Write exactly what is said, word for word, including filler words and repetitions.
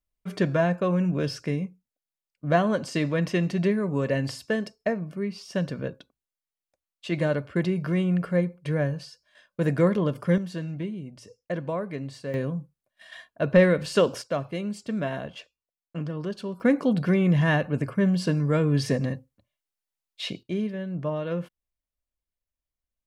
of tobacco and whiskey, Valancy went into Deerwood and spent every cent of it. She got a pretty green crepe dress with a girdle of crimson beads at a bargain sale, a pair of silk stockings to match, and a little crinkled green hat with a crimson rose in it. She even bought a